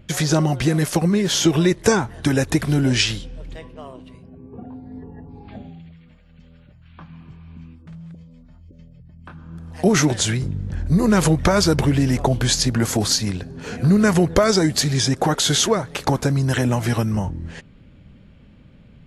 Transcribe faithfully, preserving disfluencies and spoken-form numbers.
suffisamment bien informés sur l'état de la technologie. Aujourd'hui, nous n'avons pas à brûler les combustibles fossiles. Nous n'avons pas à utiliser quoi que ce soit qui contaminerait l'environnement.